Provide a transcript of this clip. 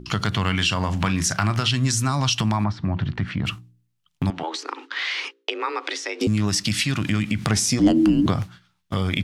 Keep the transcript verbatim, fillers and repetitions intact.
которая лежала в больнице, она даже не знала, что мама смотрит эфир. Но Бог знал. И мама присоединилась к эфиру и, и просила Бога, и